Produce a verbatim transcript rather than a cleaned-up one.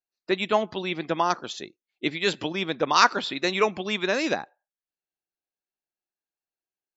then you don't believe in democracy. If you just believe in democracy, then you don't believe in any of that.